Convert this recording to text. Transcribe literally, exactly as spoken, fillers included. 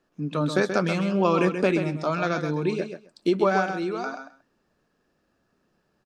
Entonces, Entonces también un jugador experimentado en la categoría. Y pues arriba